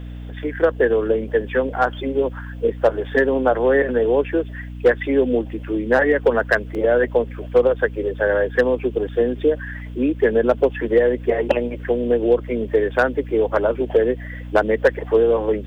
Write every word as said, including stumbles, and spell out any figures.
cifra, pero la intención ha sido establecer una rueda de negocios que ha sido multitudinaria con la cantidad de constructoras a quienes agradecemos su presencia y tener la posibilidad de que hayan hecho un networking interesante que ojalá supere la meta que fue de los veinte.